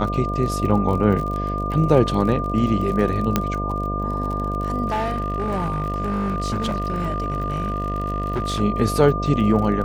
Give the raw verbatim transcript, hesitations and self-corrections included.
케이티엑스 이런 거를 한 달 전에 미리 예매를 해놓는 게 좋아. 한 달? 우와, 그럼 지금부터 해야 되겠네. 그렇지. 에스알티를 이용하려면